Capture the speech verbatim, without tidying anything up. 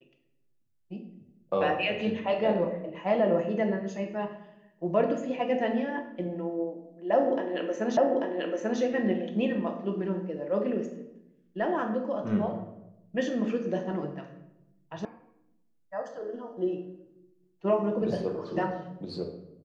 دي. اه فهي دي اكيد الحاجة فعلا. الوح... الحالة الوحيدة اللي أنا شايفة. وبرده في حاجة تانية، إنه لو أنا بس أنا لو أنا بس أنا شايفة إن الاتنين المطلوب منهم كده، الراجل والست، لو عندكم أطفال امم. مش المفروض تدخنوا قدامهم، عشان ما ترجعوش تقولوا لهم ليه طول عمركم بتدخنوا بالظبط. قدامهم. بالظبط.